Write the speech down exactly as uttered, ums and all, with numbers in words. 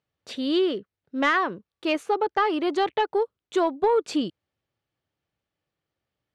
ଛି! ମ୍ୟାମ୍, କେଶବ ତା' ଇରେଜରଟାକୁ ଚୋବଉଛି ।